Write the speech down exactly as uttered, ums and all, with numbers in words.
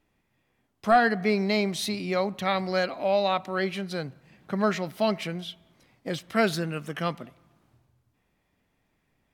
Prior to being named C E O, Tom led all operations and commercial functions as president of the company.